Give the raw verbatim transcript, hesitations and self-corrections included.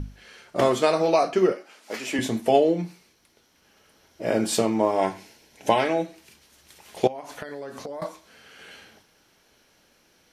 Uh, there's not a whole lot to it. I just used some foam and some uh, vinyl cloth, kind of like cloth.